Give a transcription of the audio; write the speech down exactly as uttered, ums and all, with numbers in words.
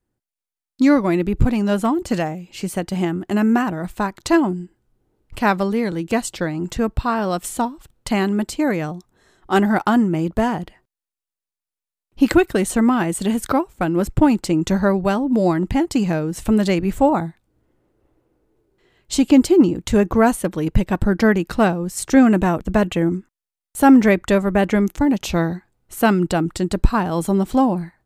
"You're going to be putting those on today," she said to him in a matter-of-fact tone, cavalierly gesturing to a pile of soft, tan material on her unmade bed. He quickly surmised that his girlfriend was pointing to her well-worn pantyhose from the day before. She continued to aggressively pick up her dirty clothes strewn about the bedroom, some draped over bedroom furniture, some dumped into piles on the floor.